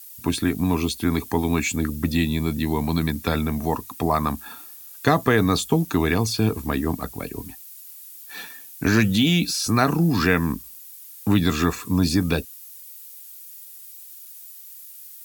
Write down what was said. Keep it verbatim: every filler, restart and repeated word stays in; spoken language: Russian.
после множественных полуночных бдений над его монументальным ворк-планом, капая на стол, ковырялся в моем аквариуме. «Жди снаружи», выдержав назидать